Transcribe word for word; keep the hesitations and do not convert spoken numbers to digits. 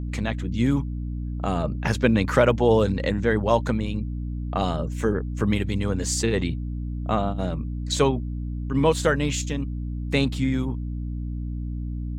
connect with you um, has been incredible and, and very welcoming uh, for, for me to be new in this city. Um, so Remote Start Nation, thank you.